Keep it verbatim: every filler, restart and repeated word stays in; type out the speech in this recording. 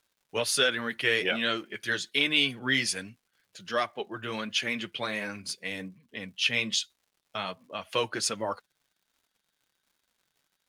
Well said, Enrique. Yeah. You know, if there's any reason to drop what we're doing, change of plans, and and change uh, uh, focus of our